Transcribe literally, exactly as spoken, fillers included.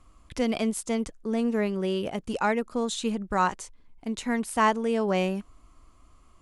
an instant lingeringly at the articles she had brought, and turned sadly away.